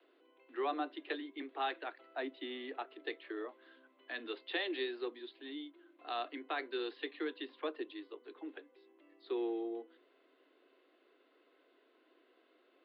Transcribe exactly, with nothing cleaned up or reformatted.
dramatically impact I T architecture, and those changes obviously uh, impact the security strategies of the companies. So